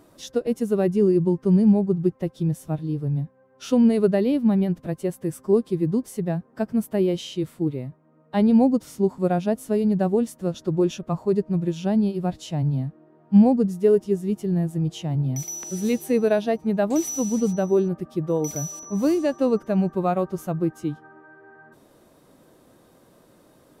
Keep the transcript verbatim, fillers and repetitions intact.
что эти заводилы и болтуны могут быть такими сварливыми. Шумные водолеи в момент протеста и склоки ведут себя, как настоящие фурии. Они могут вслух выражать свое недовольство, что больше походит на брюзжание и ворчание. Могут сделать язвительное замечание. Злиться и выражать недовольство будут довольно-таки долго. Вы готовы к тому повороту событий?